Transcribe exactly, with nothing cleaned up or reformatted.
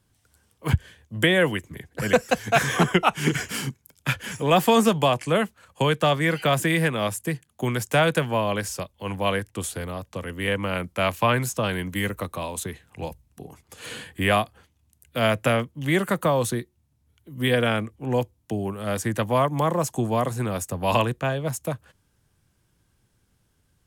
Bear with me. Eli LaFonza Butler hoitaa virkaa siihen asti, kunnes täytevaalissa on valittu senaattori viemään tämä Feinsteinin virkakausi loppuun. Ja äh, tämä virkakausi viedään loppuun äh, siitä var- marraskuun varsinaista vaalipäivästä.